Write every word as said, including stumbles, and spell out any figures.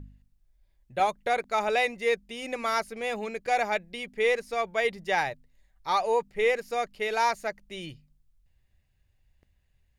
Doctor कहलनि जे तीन मासमे हुनकर हड्डी फेरसँ बढ़ि जायत आ ओ फेरसँ खेला सकतीह।